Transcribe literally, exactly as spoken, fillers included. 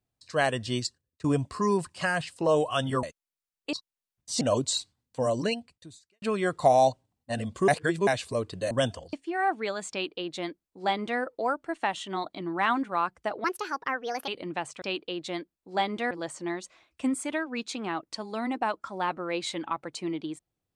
strategies to improve cash flow on your notes for a link to schedule your call and improve your cash flow today. Rentals. If you're a real estate agent, lender, or professional in Round Rock that wants to help our real estate investor, estate agent, lender listeners, consider reaching out to learn about collaboration opportunities.